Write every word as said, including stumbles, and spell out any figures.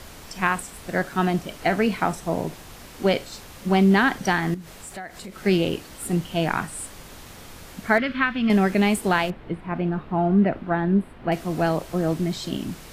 tasks that are common to every household, which, when not done, start to create some chaos. Part of having an organized life is having a home that runs like a well-oiled machine.